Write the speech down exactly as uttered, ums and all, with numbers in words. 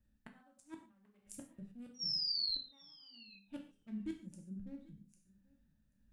Another time I would accept the future, but now I am in haste and business of importance.